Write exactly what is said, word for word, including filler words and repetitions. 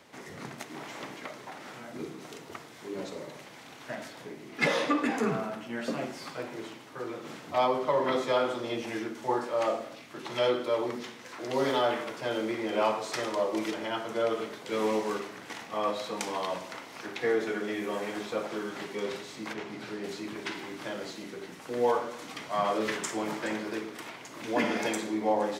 And that's all. Thanks. Uh, Engineer Sites. Thank you, Mister President. Uh, we covered most of the items in the engineer's report. Uh, for to note, uh, we, Lori and I attended a meeting at Alphasen about a week and a half ago to go over uh, some uh, repairs that are needed on the interceptor that goes to C fifty-three and C fifty-three ten and C fifty-four. Uh, those are joint things. I think one of the things that we've already